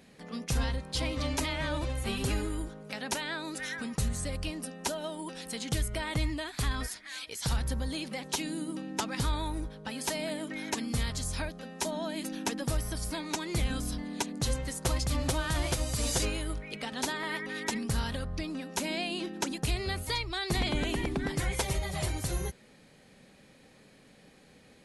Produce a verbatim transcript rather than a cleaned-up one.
Don't try to change it now. Say you gotta bounce when two seconds ago said you just got in the house. It's hard to believe that you are at home by yourself when I just heard the voice, heard the voice of someone else. Just this question, why do you feel you gotta lie? Getting caught up in your game when you cannot say my name.